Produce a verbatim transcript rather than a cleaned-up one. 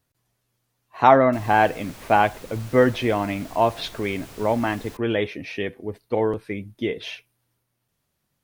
Harron had in fact a burgeoning off-screen romantic relationship with Dorothy Gish.